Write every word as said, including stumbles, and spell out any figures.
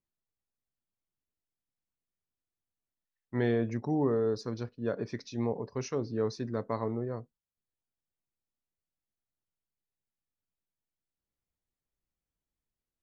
Mais du coup, euh, ça veut dire qu'il y a effectivement autre chose. Il y a aussi de la paranoïa.